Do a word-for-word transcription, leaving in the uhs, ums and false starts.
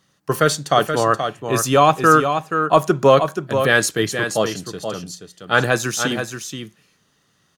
Professor Tajwar, Tajwar is the author, is the author of the book, of the book Advanced Space, Advanced Propulsion, Space Propulsion Systems, Systems and has received, and has received